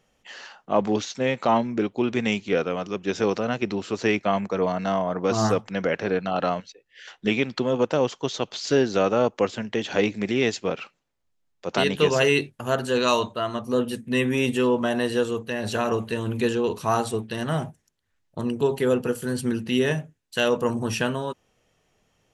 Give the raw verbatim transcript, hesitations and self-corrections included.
अब उसने काम बिल्कुल भी नहीं किया था, मतलब जैसे होता है ना कि दूसरों से ही काम करवाना और बस हाँ। अपने बैठे रहना आराम से। लेकिन तुम्हें पता है उसको सबसे ज्यादा परसेंटेज हाइक मिली है इस बार, पता ये नहीं तो कैसे। भाई हर जगह होता है, मतलब जितने भी जो मैनेजर्स होते हैं, एचआर होते हैं, उनके जो खास होते हैं ना, उनको केवल प्रेफरेंस मिलती है, चाहे वो प्रमोशन हो